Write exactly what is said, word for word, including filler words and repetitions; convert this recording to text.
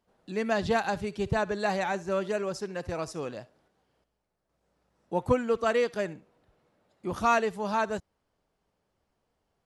لما جاء في كتاب الله عز وجل وسنة رسوله، وكل طريق يخالف هذا